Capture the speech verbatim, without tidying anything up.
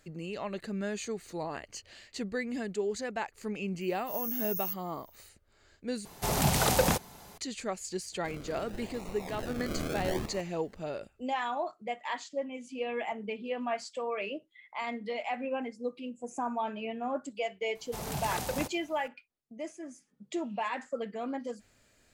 Sydney on a commercial flight to bring her daughter back from India on her behalf. Ms to trust a stranger because the government failed to help her. Now that Ashlyn is here and they hear my story and uh, everyone is looking for someone, you know, to get their children back, which is like, this is too bad for the government as